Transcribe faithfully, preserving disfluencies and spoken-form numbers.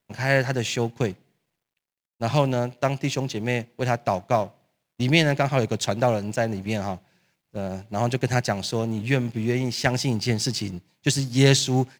开了他的羞愧，然后呢，当弟兄姐妹为他祷告，里面呢刚好有个传道人在里面哈，呃，然后就跟他讲说，你愿不愿意相信一件事情，就是耶稣